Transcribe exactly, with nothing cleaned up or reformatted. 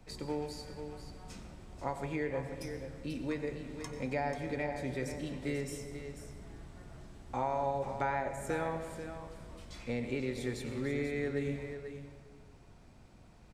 Vegetables off of here to eat with it. And guys, you can actually just eat this all by itself, and it is just really